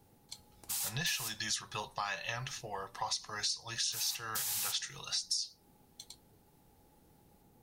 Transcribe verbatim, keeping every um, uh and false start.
Initially, these were built by and for prosperous Leicester industrialists.